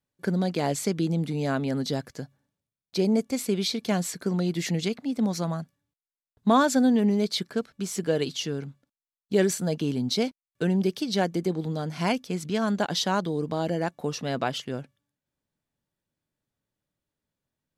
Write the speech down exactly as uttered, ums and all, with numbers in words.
Yakınıma gelse benim dünyam yanacaktı. Cennette sevişirken sıkılmayı düşünecek miydim o zaman? Mağazanın önüne çıkıp bir sigara içiyorum. Yarısına gelince önümdeki caddede bulunan herkes bir anda aşağı doğru bağırarak koşmaya başlıyor.